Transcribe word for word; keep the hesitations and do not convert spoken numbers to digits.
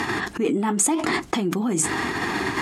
huyện Nam Sách, thành phố Hải Dương.